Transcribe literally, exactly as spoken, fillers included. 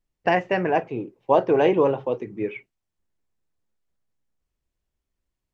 انت عايز تعمل اكل في وقت قليل ولا في وقت كبير؟